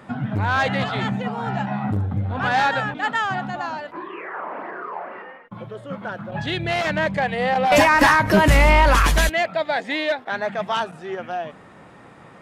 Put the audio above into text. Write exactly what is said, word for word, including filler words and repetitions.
Ah, entendi. Ah, segunda. Mamaiada. Tá da hora, tá da hora. Eu tô surtado. De meia, né, Canela? Meia na canela. Caneca vazia. Caneca vazia, velho.